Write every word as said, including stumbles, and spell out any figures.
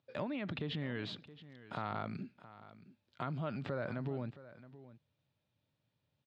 The only implication here is um, um, I'm hunting for that number one.